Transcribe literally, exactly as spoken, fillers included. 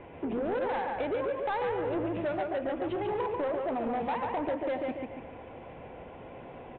Jura? Ele não está evidenciando a presença de nenhuma força, não, não vai acontecer assim.